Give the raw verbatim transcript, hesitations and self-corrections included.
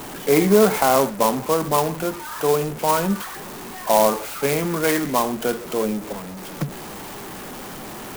Either have bumper mounted towing point or frame rail mounted towing point.